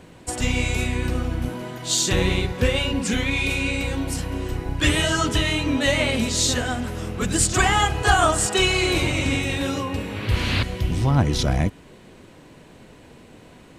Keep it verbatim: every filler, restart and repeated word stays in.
Shaping dreams, building nation with the strength of steel. Vizag.